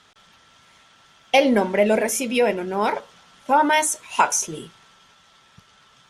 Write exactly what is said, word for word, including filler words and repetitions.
El nombre lo recibió en honor Thomas Huxley.